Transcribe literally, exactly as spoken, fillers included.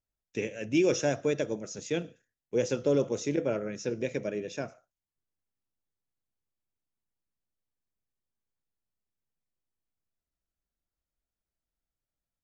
Te digo, ya después de esta conversación, voy a hacer todo lo posible para organizar un viaje para ir allá.